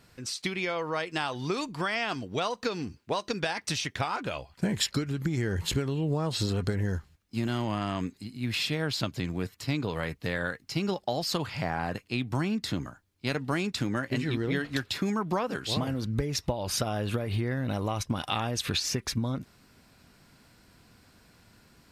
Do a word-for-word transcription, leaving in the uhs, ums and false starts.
In studio right now, Lou Gramm, welcome. Welcome back to Chicago. Thanks. Good to be here. It's been a little while since I've been here. You know, um, you share something with Tingle right there. Tingle also had a brain tumor. He had a brain tumor, Did and you really? you're, you're tumor brothers. Wow. Mine was baseball size right here, and I lost my eyes for six months.